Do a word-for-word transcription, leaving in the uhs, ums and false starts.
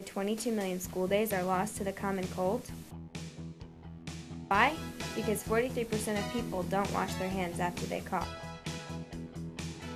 twenty-two million school days are lost to the common cold? Why? Because forty-three percent of people don't wash their hands after they cough.